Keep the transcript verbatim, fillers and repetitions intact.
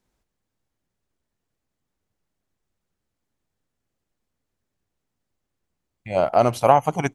يعني انا بصراحه فكره